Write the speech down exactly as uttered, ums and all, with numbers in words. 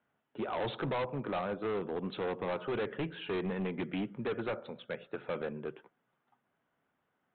Die ausgebauten Gleise wurden zur Reparatur der Kriegsschäden in den Gebieten der Besatzungsmächte verwendet.